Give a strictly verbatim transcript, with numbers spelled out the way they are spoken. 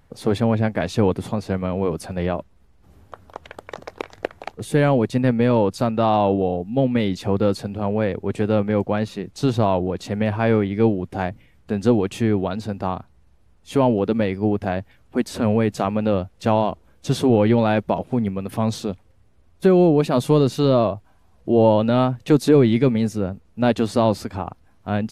首先，我想感谢我的创始人们为我撑的腰。虽然我今天没有站到我梦寐以求的成团位，我觉得没有关系，至少我前面还有一个舞台等着我去完成它。希望我的每个舞台会成为咱们的骄傲，这是我用来保护你们的方式。最后，我想说的是，我呢就只有一个名字，那就是奥斯卡。嗯。